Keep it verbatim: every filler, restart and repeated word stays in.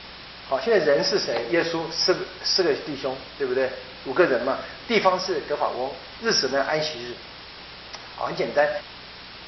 好，现在人是谁？耶稣四个四个弟兄，对不对？五个人嘛。地方是格法翁，日子呢安息日。好，很简单。